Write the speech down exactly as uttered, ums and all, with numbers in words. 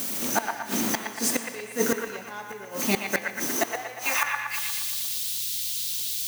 Uh, just going to basically be a happy little camper.